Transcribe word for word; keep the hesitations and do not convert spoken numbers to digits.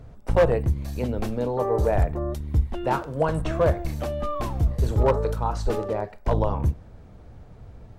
put it in the middle of a red. That one trick is worth the cost of the deck alone.